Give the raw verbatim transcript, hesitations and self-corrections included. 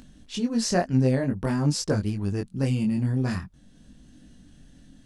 She was settin' there in a brown study with it layin' in her lap.